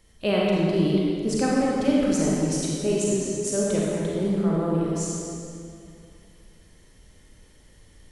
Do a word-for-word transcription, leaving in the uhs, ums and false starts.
And indeed, his government did present these two faces, so different and inharmonious.